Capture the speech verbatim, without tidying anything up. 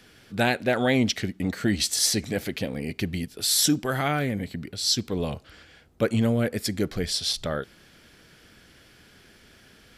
that, that range could increase significantly. It could be a super high and it could be a super low. But you know what? It's a good place to start.